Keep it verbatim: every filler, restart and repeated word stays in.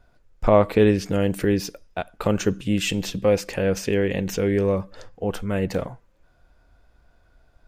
Parkett is known for his contributions to both chaos theory and cellular automata.